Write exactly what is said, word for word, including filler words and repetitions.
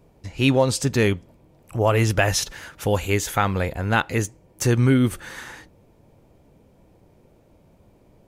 He wants to do what is best for his family, and that is to move